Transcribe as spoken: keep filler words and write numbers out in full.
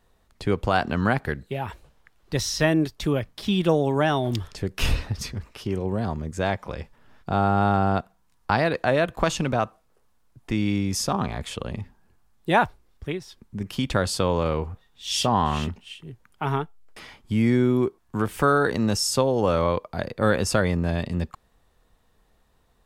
to a platinum record. Yeah. Descend to a Ketel realm. To a, to a Ketel realm, exactly. Uh, I had I had a question about the song, actually. Yeah, please. The guitar solo song. Uh-huh. You refer in the solo, or sorry, in the in the